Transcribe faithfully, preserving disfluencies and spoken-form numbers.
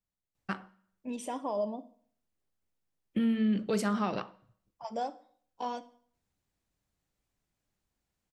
你想好了吗？嗯，我想好了。好的，啊，